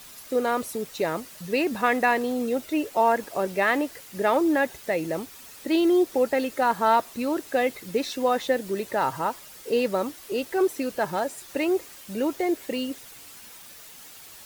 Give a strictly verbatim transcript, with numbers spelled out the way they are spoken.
स्तूनां सूच्यां द्वे भाण्डानि न्यूट्रिओर्ग organic groundnut तैलम्, त्रीणि पोटलिकाः प्यूर्कल्ट् डिश्वाशर् गुलिकाः एवं एकं स्यूतः स्प्रिङ्ग् ग्लूटेन् फ्री